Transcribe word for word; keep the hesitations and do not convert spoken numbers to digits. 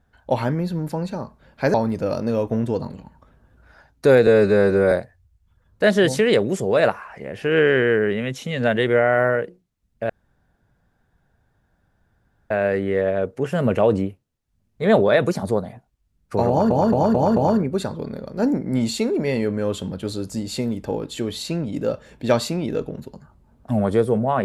哦，还没什么方向，还在找你的那个工作当中。对对对对，但是其哦，实也无所谓啦，也是因为亲戚在这边儿，呃，也不是那么着急，因为我也不想做那个，说实哦，话。哦，哦，哦，你不想做那个，那你你心里面有没有什么就是自己心里头就心仪的比较心仪的工作呢？嗯，我觉得做贸易。